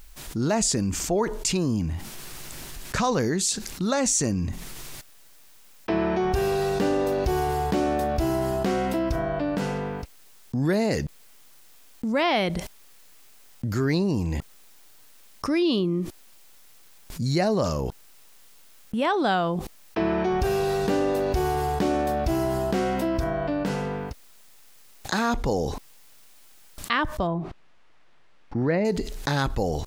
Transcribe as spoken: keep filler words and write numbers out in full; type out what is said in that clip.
Lesson fourteen. Colors Lesson. Red. Red. Green. Green. Yellow. Yellow. Apple. Apple. Red apple.